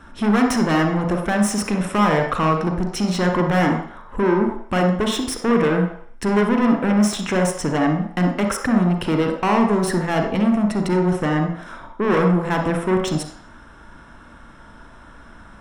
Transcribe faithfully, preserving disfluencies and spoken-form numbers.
He went to them with a Franciscan friar called Le Petit Jacobin, who, by the bishop's order, delivered an earnest address to them, and excommunicated all those who had anything to do with them or who had their fortunes